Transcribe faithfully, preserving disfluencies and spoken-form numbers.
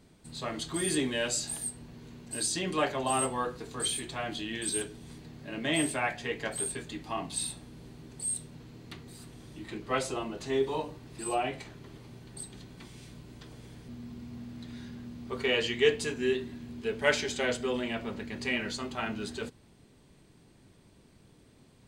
So I'm squeezing this, and it seems like a lot of work the first few times you use it, and it may in fact take up to fifty pumps. You can press it on the table if you like. Okay, as you get to the, the pressure starts building up at the container, sometimes it's difficult.